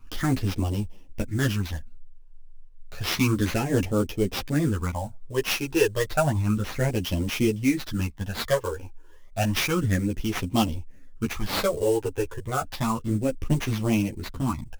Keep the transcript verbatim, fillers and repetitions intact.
count his money, but measures it. Cassim desired her to explain the riddle, which she did by telling him the stratagem she had used to make the discovery, and showed him the piece of money, which was so old that they could not tell in what prince's reign it was coined.